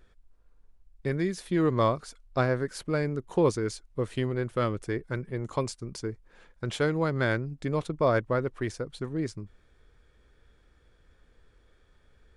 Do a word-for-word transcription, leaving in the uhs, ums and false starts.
In these few remarks, I have explained the causes of human infirmity and inconstancy, and shown why men do not abide by the precepts of reason.